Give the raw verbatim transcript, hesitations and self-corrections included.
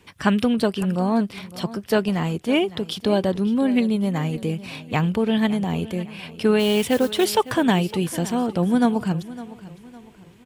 감동적인 건 적극적인 아이들, 또 기도하다 눈물 흘리는 아이들, 양보를 하는 아이들, 교회에 새로 출석한 아이도 있어서 너무너무 감사합니다.